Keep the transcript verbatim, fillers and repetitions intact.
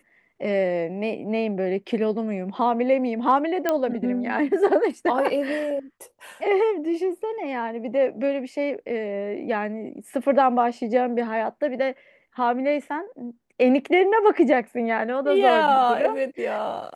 Ee, ne, neyim böyle, kilolu muyum, hamile miyim? Hamile de Hı olabilirim hı. yani sonuçta. Ay evet. Evet, düşünsene yani, bir de böyle bir şey, e, yani sıfırdan başlayacağım bir hayatta, bir de hamileysen eniklerine bakacaksın, yani o da zor bir Ya durum. evet ya.